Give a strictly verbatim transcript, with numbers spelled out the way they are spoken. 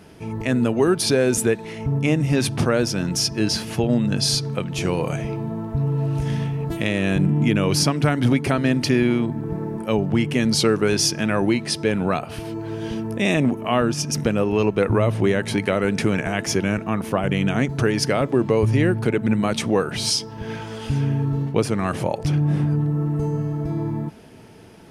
And the word says that in his presence is fullness of joy. And, you know, sometimes we come into a weekend service and our week's been rough. And ours has been a little bit rough. We actually got into an accident on Friday night. Praise God, we're both here. Could have been much worse. Wasn't our fault.